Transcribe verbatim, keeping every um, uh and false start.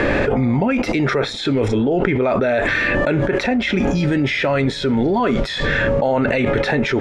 that might interest some of the lore people out there and potentially even shine some light on a potential